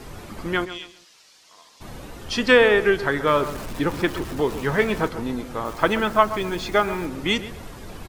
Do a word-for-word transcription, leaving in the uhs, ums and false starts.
분명히 취재를 자기가 이렇게 도, 뭐 여행이 다 돈이니까 다니면서 할 수 있는 시간 및